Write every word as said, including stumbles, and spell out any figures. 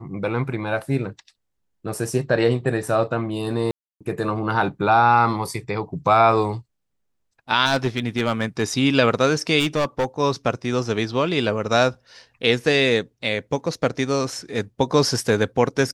verlo en primera fila. No sé si estarías interesado también en que te nos unas al plan o si estés ocupado. Ah, definitivamente sí. La verdad es que he ido a pocos partidos de béisbol y la verdad es de eh, pocos partidos, eh, pocos este, deportes